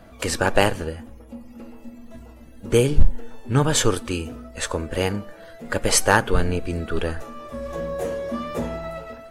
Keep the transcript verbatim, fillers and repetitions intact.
que es va perdre. D'ell no va sortir, es comprèn, cap estàtua ni pintura.